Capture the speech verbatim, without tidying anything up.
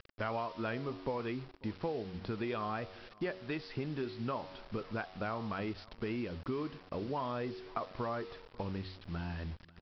Thou art lame of body, deformed to the eye, yet this hinders not but that thou mayest be a good, a wise, upright, honest man.